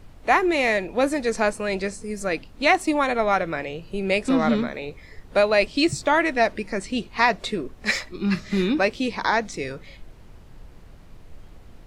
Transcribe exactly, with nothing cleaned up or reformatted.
that man wasn't just hustling, just, he's like, yes, he wanted a lot of money. He makes a mm-hmm. lot of money. But, like, he started that because he had to. mm-hmm. Like, he had to.